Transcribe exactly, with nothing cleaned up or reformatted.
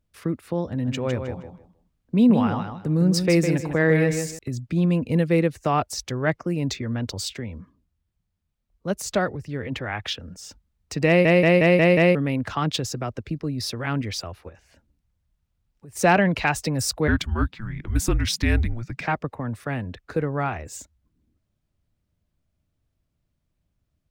fruitful, and enjoyable. Meanwhile, the moon's phase in Aquarius is beaming innovative thoughts directly into your mental stream. Let's start with your interactions. Today, remain conscious about the people you surround yourself with. With Saturn casting a square to Mercury, a misunderstanding with a Capricorn friend could arise.